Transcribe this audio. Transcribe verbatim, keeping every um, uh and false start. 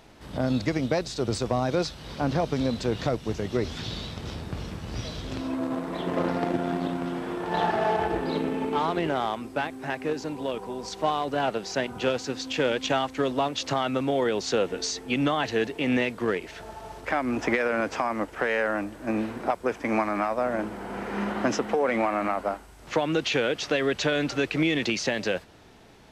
and giving beds to the survivors and helping them to cope with their grief. Arm in arm, backpackers and locals filed out of Saint Joseph's Church after a lunchtime memorial service, united in their grief. Come together in a time of prayer and, and uplifting one another and, and supporting one another. From the church, they returned to the community centre